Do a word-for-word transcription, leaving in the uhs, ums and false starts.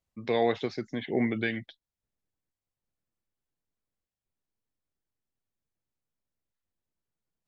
brauche ich das jetzt nicht unbedingt.